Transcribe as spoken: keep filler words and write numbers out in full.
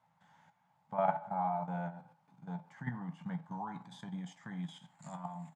but uh, the, the tree roots make great deciduous trees. Um,